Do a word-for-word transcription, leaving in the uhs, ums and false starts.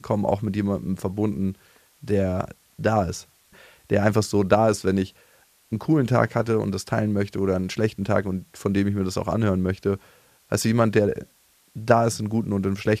kommen auch mit jemandem verbunden, der da ist. Der einfach so da ist, wenn ich einen coolen Tag hatte und das teilen möchte oder einen schlechten Tag und von dem ich mir das auch anhören möchte. Also jemand, der da ist in guten und in schlechten